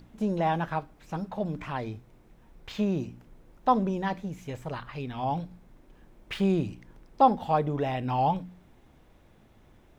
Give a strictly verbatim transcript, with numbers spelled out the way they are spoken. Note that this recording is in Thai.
จริงแล้วนะครับสังคมไทยพี่ต้องมีหน้าที่เสียสละให้น้องพี่ต้องคอยดูแลน้อง